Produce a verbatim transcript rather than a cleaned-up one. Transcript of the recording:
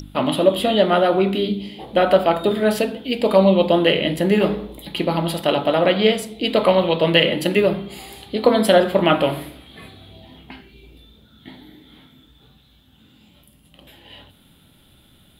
Vamos a la opción llamada W P Data Factory Reset y tocamos botón de encendido. Aquí bajamos hasta la palabra Yes y tocamos botón de encendido y comenzará el formato.